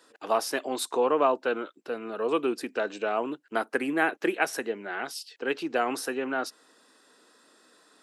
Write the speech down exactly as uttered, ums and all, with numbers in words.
A vlastne on skóroval ten, ten rozhodujúci touchdown na tri a sedemnásť, tretí down sedemnásť